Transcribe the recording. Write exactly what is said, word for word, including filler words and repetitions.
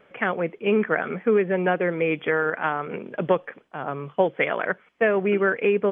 account with Ingram, who is another major um, book um, wholesaler. So we were able